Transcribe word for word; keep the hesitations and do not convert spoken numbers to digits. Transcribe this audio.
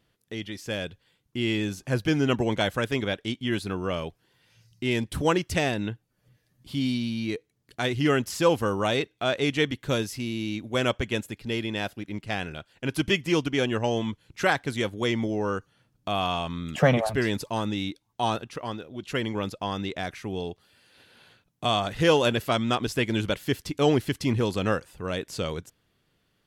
A J said, is has been the number one guy for, I think, about eight years in a row. In twenty ten, he uh, he earned silver, right, uh, A J, because he went up against a Canadian athlete in Canada. And it's a big deal to be on your home track because you have way more um, training experience runs. on the on on the, with training runs on the actual uh, hill. And if I'm not mistaken, there's about fifteen only fifteen hills on Earth, right? So it's